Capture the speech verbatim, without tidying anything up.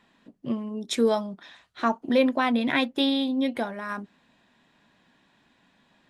ừm, trường học liên quan đến I T như kiểu là